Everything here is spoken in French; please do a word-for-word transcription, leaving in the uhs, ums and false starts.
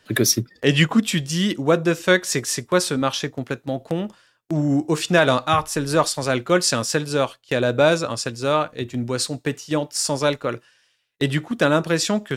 truc aussi. Et du coup, tu dis, what the fuck, c'est, c'est quoi ce marché complètement con où, au final, un hard seltzer sans alcool, c'est un seltzer qui, à la base, un seltzer est une boisson pétillante sans alcool. Et du coup, tu as l'impression que